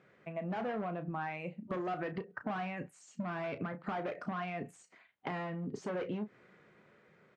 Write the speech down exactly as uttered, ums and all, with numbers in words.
Another one of my beloved clients, my, my private clients, and so that you